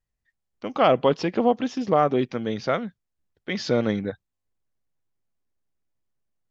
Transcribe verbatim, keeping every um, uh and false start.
Então, cara, pode ser que eu vá pra esses lados aí também, sabe? Tô pensando ainda.